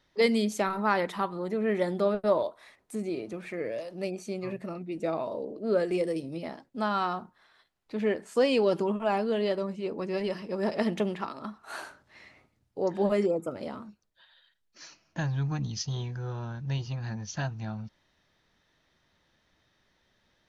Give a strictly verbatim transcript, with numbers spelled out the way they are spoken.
跟你想法也差不多，就是人都有自己就是内心就是可能比较恶劣的一面，那就是所以我读出来恶劣的东西，我觉得也很也也很正常啊，我不会觉得怎么样。但如果你是一个内心很善良，